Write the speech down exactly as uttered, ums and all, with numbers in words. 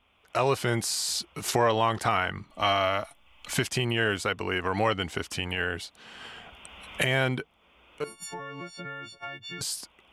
elephants for a long time, uh, fifteen years, I believe, or more than fifteen years. And